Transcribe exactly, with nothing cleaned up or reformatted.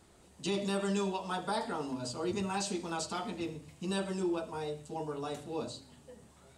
Jake never knew what my background was, or even last week when I was talking to him, he never knew what my former life was.